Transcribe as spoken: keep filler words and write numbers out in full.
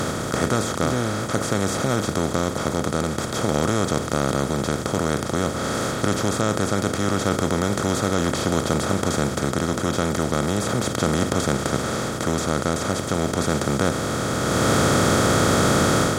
대다수가 네. 학생의 생활 지도가 과거보다는 무척 어려워졌다라고 이제 토로했고요. 그리고 조사 대상자 비율을 살펴보면 교사가 육십오 점 삼 퍼센트, 그리고 교장 교감이 삼십 점 이 퍼센트, 교사가 사십 점 오 퍼센트인데